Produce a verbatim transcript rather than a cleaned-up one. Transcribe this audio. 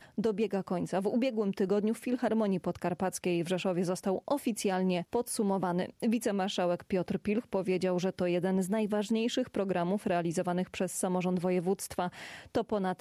dobiega końca. W ubiegłym tygodniu w Filharmonii Podkarpackiej w Rzeszowie został oficjalnie podsumowany. Wicemarszałek Piotr Pilch powiedział, że to jeden z najważniejszych programów realizowanych przez samorząd województwa. To ponad